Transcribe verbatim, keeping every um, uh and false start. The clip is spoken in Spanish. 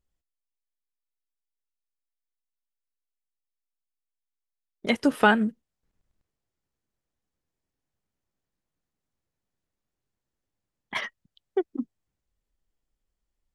Es tu fan.